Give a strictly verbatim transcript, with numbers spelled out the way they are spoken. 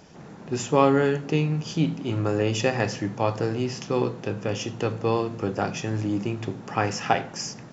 the sweltering heat in Malaysia has reportedly slowed the vegetable production leading to price hikes